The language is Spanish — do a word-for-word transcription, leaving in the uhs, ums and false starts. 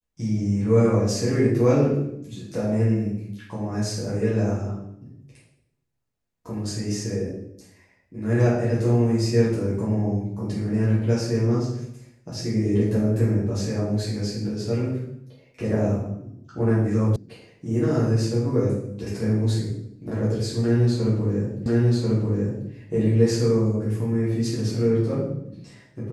Y luego, al ser virtual, yo también, como es, había la, ¿cómo se dice? No era, era todo muy incierto de cómo continuarían las clases y demás, así que directamente me pasé a música sin pensarlo, que era una de mis dos. Y nada, de esa época estudié música. Me retrasé un año solo por, un año solo por el ingreso, que fue muy difícil hacerlo virtual.